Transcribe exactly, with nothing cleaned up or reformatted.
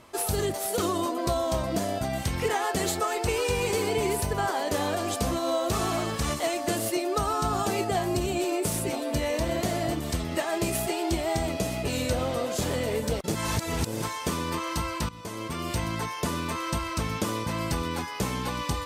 srcu mom, kradeš moj mir i stvaraš bol. Ek da si moj, da nisi njen, da nisi njen i oženjen.